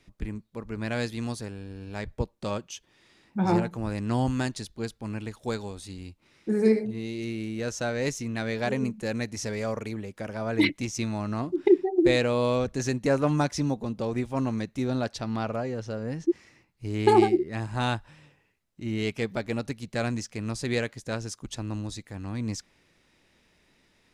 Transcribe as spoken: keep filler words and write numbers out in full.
prim- por primera vez vimos el iPod Touch, y era como de, no manches, puedes ponerle juegos y, sí. y ya sabes, y navegar en internet y se veía horrible y cargaba lentísimo, ¿no? Pero te sentías lo máximo con tu audífono metido en la chamarra, ya sabes, y, ajá, y que para que no te quitaran, dizque no se viera que estabas escuchando música, ¿no? Y ni es...